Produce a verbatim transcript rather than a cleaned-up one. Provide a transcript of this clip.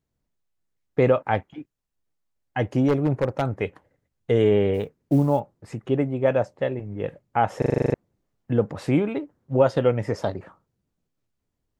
Pero aquí, aquí hay algo importante. Eh, uno, si quiere llegar a Challenger, hace lo posible o hace lo necesario.